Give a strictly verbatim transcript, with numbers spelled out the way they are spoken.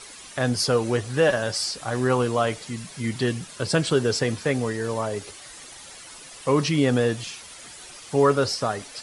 And so with this, I really liked you, you did essentially the same thing where you're like, O G image for the site.